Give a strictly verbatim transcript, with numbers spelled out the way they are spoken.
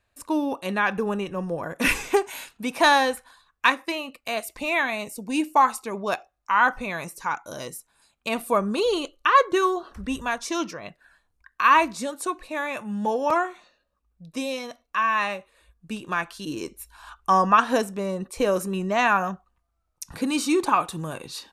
school and not doing it no more. Because I think as parents, we foster what our parents taught us. And for me, I do beat my children. I gentle parent more than I beat my kids. Um, my husband tells me now, Kanisha, you talk too much.